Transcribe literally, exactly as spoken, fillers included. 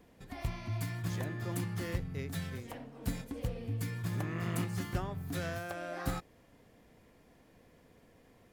J'aime compter, eh, eh. Mmh, c'est enfer.